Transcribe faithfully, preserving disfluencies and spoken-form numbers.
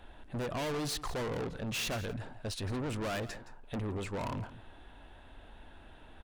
and they always quarreled and shouted as to who was right and who was wrong.